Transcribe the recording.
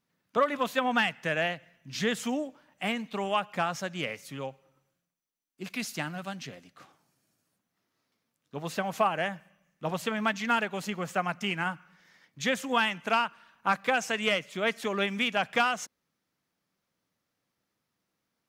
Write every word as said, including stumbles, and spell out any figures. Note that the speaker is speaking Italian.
Però li possiamo mettere: Gesù entrò a casa di Ezio, il cristiano evangelico. Lo possiamo fare? Lo possiamo immaginare così questa mattina? Gesù entra a casa di Ezio, Ezio lo invita a casa.